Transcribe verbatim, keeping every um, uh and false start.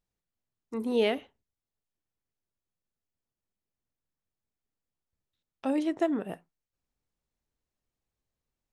Niye? Öyle deme.